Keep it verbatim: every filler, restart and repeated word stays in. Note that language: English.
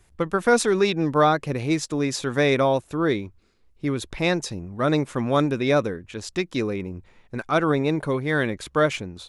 But Professor Liedenbrock had hastily surveyed all three. He was panting, running from one to the other, gesticulating, and uttering incoherent expressions.